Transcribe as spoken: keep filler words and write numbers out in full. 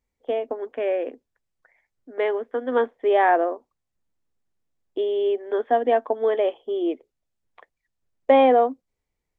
que como que me gustan demasiado y no sabría cómo elegir, pero